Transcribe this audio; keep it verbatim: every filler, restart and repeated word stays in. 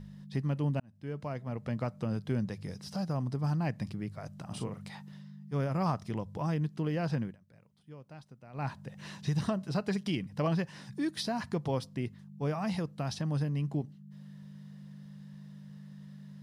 Sitten mä tuun tänne työpaikalle, mä rupean katsomaan näitä työntekijöitä. Se taitaa olla muuten vähän näidenkin vika, että on surkea. Joo, ja rahatkin loppu. Ai, nyt tuli jäsenyyden peruutus. Joo, tästä tää lähtee. Sitten saatte se kiinni. Tavallaan se yksi sähköposti voi aiheuttaa semmoisen niin kuin